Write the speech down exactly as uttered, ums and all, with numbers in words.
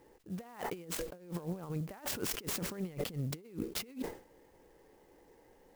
That is overwhelming. That's what schizophrenia can do to you.